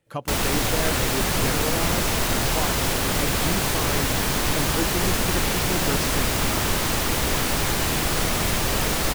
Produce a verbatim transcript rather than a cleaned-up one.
couple things there, maybe it's generalized, but I do find some openness to the people versus